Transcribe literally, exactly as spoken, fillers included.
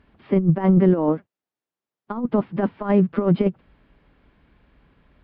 S I D Bangalore. Out of the five projects